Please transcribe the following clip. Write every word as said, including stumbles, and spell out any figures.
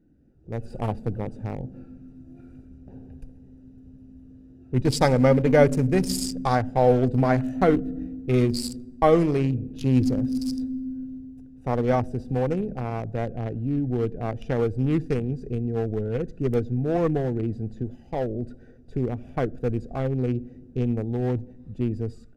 Let's ask for God's help. We just sang a moment ago, to this I hold, my hope is only Jesus. Father, we ask this morning uh, that uh, you would uh, show us new things in your word, give us more and more reason to hold to a hope that is only in the Lord Jesus